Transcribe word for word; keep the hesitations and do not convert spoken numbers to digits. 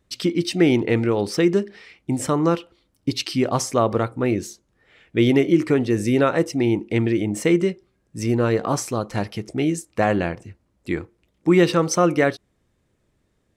İçki içmeyin emri olsaydı insanlar içkiyi asla bırakmayız. Ve yine ilk önce zina etmeyin emri inseydi zinayı asla terk etmeyiz derlerdi diyor. Bu yaşamsal gerçek